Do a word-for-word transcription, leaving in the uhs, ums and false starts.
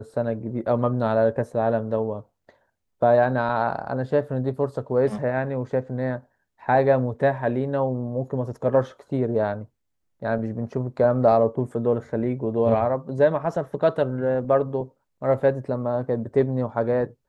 السنة الجديدة، او مبني على كأس العالم ده. فيعني ع- انا شايف ان دي فرصة كويسة مم. يعني، وشايف ان هي حاجة متاحة لينا وممكن ما تتكررش كتير يعني. يعني مش بنشوف الكلام ده على طول في دول الخليج ودول مم. العرب، زي ما حصل في قطر برضو المرة اللي فاتت لما كانت بتبني وحاجات.